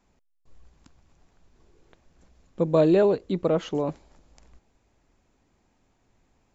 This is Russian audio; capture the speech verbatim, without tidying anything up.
поболело и прошло